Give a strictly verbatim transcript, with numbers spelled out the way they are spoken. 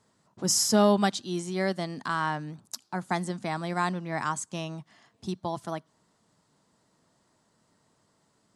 was so much easier than um, our friends and family around when we were asking people for like